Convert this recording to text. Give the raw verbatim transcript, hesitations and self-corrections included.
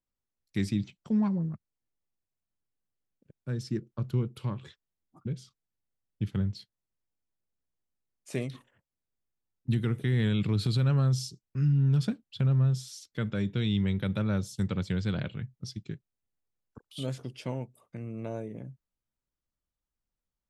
que decir, ¿cómo hago? A decir, a tu talk. ¿Ves? Diferencia. Sí. Yo creo que el ruso suena más, no sé, suena más cantadito y me encantan las entonaciones de la R. Así que. No escuchó nadie.